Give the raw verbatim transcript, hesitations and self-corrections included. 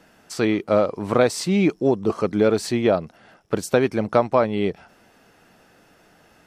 в России отдыха для россиян представителям компании